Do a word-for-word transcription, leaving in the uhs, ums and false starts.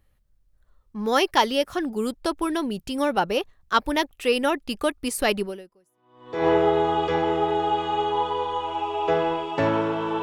মই কালি এখন গুৰুত্বপূৰ্ণ মিটিঙৰ বাবে আপোনাক ট্ৰেইনৰ টিকট পিছুৱাই দিবলৈ কৈছিলোঁ।